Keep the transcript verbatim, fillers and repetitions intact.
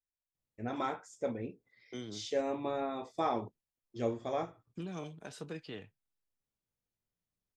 É na Max também. Hum. Chama Found. Já ouviu falar? Não, é sobre o quê?